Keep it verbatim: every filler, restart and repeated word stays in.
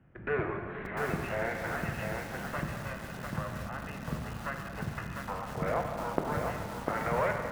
Well, well, I know it.